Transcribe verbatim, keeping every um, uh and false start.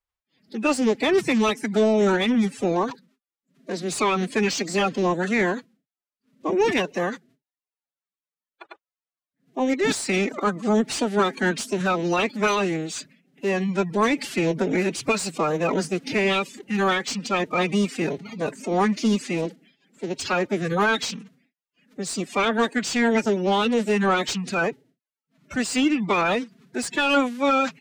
It doesn't look anything like the goal we're aiming for, as we saw in the finished example over here, but we'll get there. What we do see are groups of records that have like values in the break field that we had specified. That was the K F interaction type I D field, that foreign key field for the type of interaction. We see five records here with a one of the interaction type, preceded by this kind of uh,